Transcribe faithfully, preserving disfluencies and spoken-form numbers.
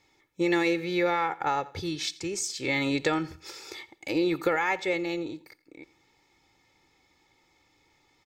You know, if you are a PhD student, you don't, you graduate and you